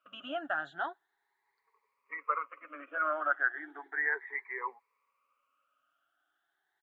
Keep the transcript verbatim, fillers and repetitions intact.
viviendas, ¿no? Sí, parece que me dijeron ahora que aquí en Dumbría sí que